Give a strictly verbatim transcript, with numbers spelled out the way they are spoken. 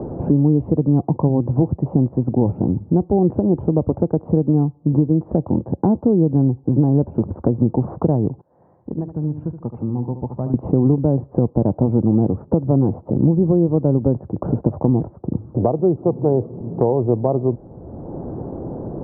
Przyjmuje średnio około dwa tysiące zgłoszeń. Na połączenie trzeba poczekać średnio dziewięć sekund, a to jeden z najlepszych wskaźników w kraju. Jednak to nie wszystko, czym mogą pochwalić się lubelscy operatorzy numeru sto dwanaście, mówi wojewoda lubelski Krzysztof Komorski. Bardzo istotne jest to, że bardzo